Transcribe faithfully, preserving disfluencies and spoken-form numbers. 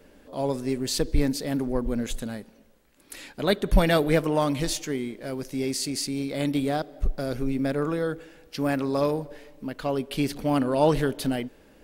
all of the recipients and award winners tonight. I'd like to point out we have a long history uh, with the A C C. Andy Yap, uh, who you met earlier, Joanna Lowe, my colleague Keith Kwan are all here tonight.